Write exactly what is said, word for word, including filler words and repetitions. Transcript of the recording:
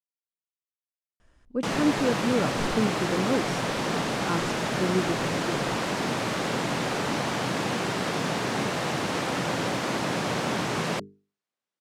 Which country of Europe pleased you the most? Asked the Ruby.